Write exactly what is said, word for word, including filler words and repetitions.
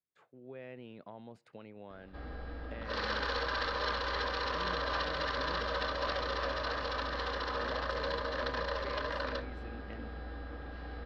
twenty, almost twenty-one, and